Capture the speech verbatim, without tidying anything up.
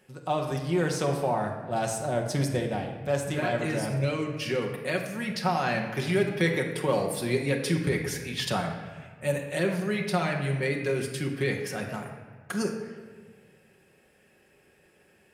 of the year so far last uh, Tuesday night. Best team that I ever drafted. That is no joke. Every time, because you had to pick at twelve, so you, you had two picks each time. And every time you made those two picks, I thought, good.